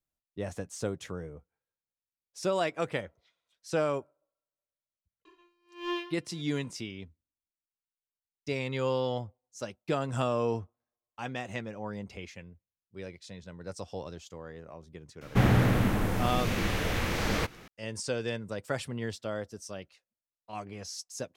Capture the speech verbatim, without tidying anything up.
Yes, that's so true. So like, okay, so get to U N T. Daniel, it's like gung-ho. I met him at orientation. We like exchanged numbers. That's a whole other story. I'll get into it another time. Um, and so then like freshman year starts. It's like August, September.